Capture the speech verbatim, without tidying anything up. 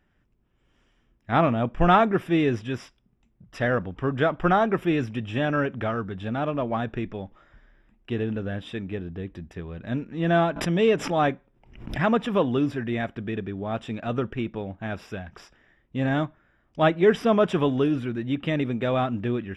I don't know. Pornography is just terrible. Por- pornography is degenerate garbage, and I don't know why people get into that shit and get addicted to it. And, you know, to me it's like, how much of a loser do you have to be to be watching other people have sex? You know? Like, you're so much of a loser that you can't even go out and do it yourself.